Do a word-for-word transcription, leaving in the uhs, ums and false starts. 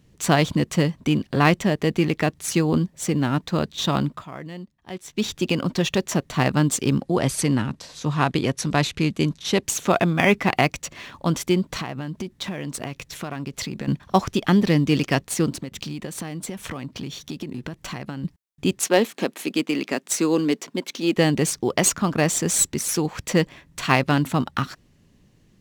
zeichnete den Leiter der Delegation, Senator John Cornyn, als wichtigen Unterstützer Taiwans im U S-Senat. So habe er zum Beispiel den Chips for America Act und den Taiwan Deterrence Act vorangetrieben. Auch die anderen Delegationsmitglieder seien sehr freundlich gegenüber Taiwan. Die zwölfköpfige Delegation mit Mitgliedern des U S-Kongresses besuchte Taiwan vom achten